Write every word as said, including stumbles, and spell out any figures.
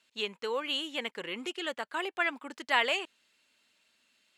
என் தோழி எனக்கு ரெண்டு கிலோ தக்காளி பழம் குடுத்துட்டாளே.